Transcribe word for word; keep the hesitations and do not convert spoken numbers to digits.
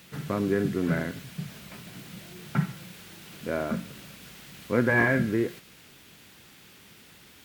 from gentleman that whether the